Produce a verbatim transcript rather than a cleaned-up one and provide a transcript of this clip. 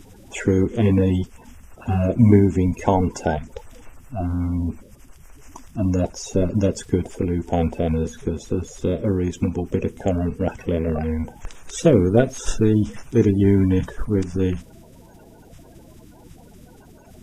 through any uh, moving contact, um, and that's uh, that's good for loop antennas because there's uh, a reasonable bit of current rattling around. So that's the little unit with the